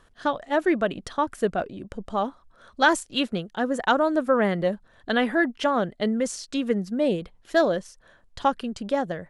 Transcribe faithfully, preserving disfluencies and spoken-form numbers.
How everybody talks about you, Papa. Last evening I was out on the veranda, and I heard John and Miss Stevens' maid, Phyllis, talking together.